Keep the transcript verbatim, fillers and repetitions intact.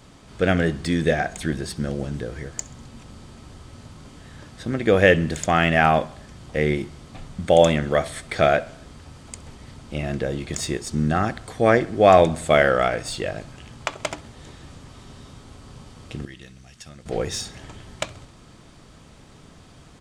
but I'm going to do that through this mill window here. So I'm going to go ahead and define out a volume rough cut, and uh, you can see it's not quite wildfireized yet. I can read into my tone of voice.